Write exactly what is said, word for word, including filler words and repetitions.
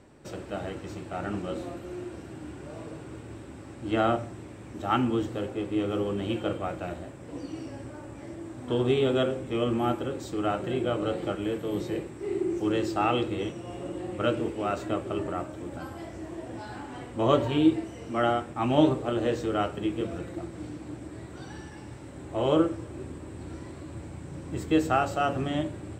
सकता है किसी कारणवश, या जानबूझ करके भी अगर वो नहीं कर पाता है तो भी अगर केवल मात्र शिवरात्रि का व्रत कर ले तो उसे पूरे साल के व्रत उपवास का फल प्राप्त होता है। बहुत ही बड़ा अमोघ फल है शिवरात्रि के व्रत का। और इसके साथ साथ में